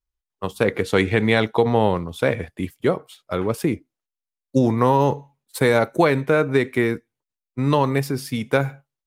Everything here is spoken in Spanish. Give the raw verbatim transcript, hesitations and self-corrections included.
no sé, que soy genial como, no sé, Steve Jobs, algo así, uno se da cuenta de que no necesitas